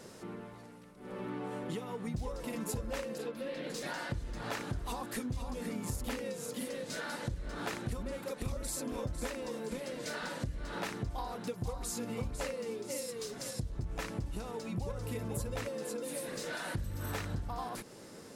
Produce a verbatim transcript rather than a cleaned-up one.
Yo, we working to live. Our community's give. He'll make a person look big. Our diversity is. Yo, we working to live. Our